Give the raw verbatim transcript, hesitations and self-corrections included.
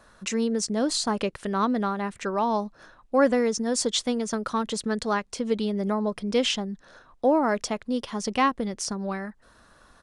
Dream is no psychic phenomenon after all, or there is no such thing as unconscious mental activity in the normal condition, or our technique has a gap in it somewhere.